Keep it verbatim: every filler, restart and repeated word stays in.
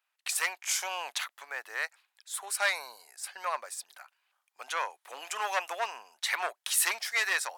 기생충 작품에 대해 소상히 설명한 바 있습니다. 먼저 봉준호 감독은 제목 기생충에 대해서